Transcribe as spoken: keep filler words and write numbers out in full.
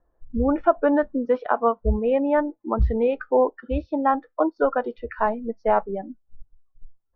Nun verbündeten sich aber Rumänien, Montenegro, Griechenland und sogar die Türkei mit Serbien.